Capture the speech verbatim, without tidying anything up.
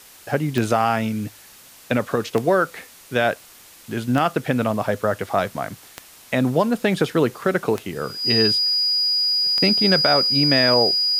how do you design an approach to work that is not dependent on the hyperactive hive mind? And one of the things that's really critical here is thinking about email